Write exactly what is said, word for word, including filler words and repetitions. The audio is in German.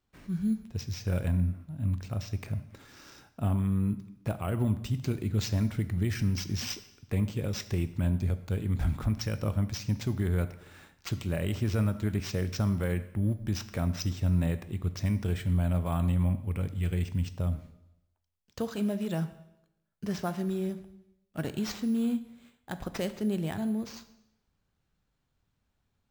Mhm. Das ist ja ein, ein Klassiker. Ähm, der Albumtitel Egocentric Visions ist, denke ich, ein Statement. Ich habe da eben beim Konzert auch ein bisschen zugehört. Zugleich ist er natürlich seltsam, weil du bist ganz sicher nicht egozentrisch in meiner Wahrnehmung, oder irre ich mich da? Doch, immer wieder. Das war für mich, oder ist für mich, ein Prozess, den ich lernen muss.